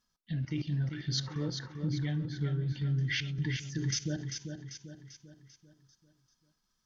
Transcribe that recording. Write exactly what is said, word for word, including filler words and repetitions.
and taking off his cloak, began to relinquish the silk sweat.